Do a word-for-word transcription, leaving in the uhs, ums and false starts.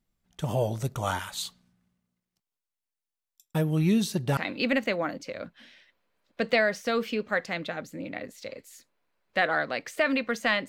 to hold the glass. I will use the time, even if they wanted to. But there are so few part-time jobs in the United States that are like seventy percent,